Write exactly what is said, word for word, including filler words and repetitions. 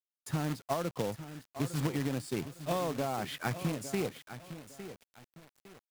Times article, this is what you're going to see. Oh gosh, I can't see it. I can't see it. I can't see it.